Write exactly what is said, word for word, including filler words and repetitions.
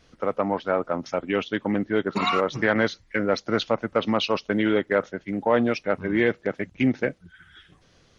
tratamos de alcanzar. Yo estoy convencido de que San Sebastián es en las tres facetas más sostenible que hace cinco años, que hace diez, que hace quince.